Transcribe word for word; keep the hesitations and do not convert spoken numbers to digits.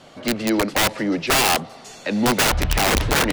give you and offer you a job and move out to California